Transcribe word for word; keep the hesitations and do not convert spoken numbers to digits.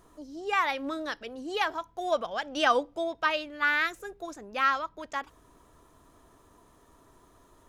เฮียอะไรมึงอ่ะเป็นเฮียเพราะกูบอกว่าเดี๋ยวกูไปล้างซึ่งกูสัญญาว่ากูจะ